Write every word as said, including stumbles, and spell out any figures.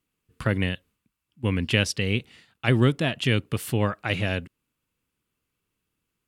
pregnant woman gestate. I wrote that joke before I had